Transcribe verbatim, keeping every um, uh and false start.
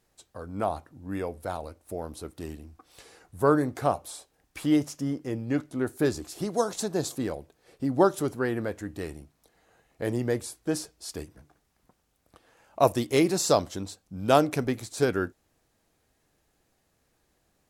are not real valid forms of dating. Vernon Kupps, P H D in nuclear physics. He works in this field. He works with radiometric dating. And he makes this statement. Of the eight assumptions, none can be considered